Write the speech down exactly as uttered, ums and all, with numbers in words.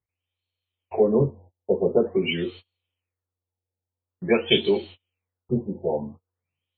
Chronos, contre quatre yeux. Versetto, tout forme.